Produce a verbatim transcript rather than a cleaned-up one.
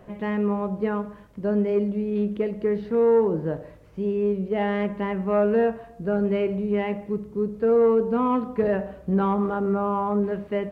Un mendiant, donnez-lui quelque chose. S'il vient un voleur, donnez-lui un coup de couteau dans le cœur. Non, maman, ne faites